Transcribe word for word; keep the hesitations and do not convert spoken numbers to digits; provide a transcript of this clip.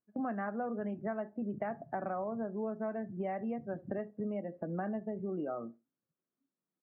És recomanable organitzar l'activitat a raó de dues hores diàries les tres primeres setmanes de juliol.